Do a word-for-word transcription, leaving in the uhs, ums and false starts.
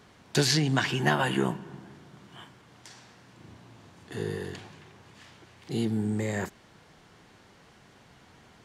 Entonces imaginaba yo eh, y me